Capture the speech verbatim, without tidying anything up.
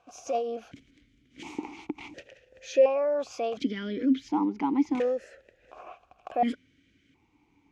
Save. Share, save to gallery. Oops, almost got myself. Press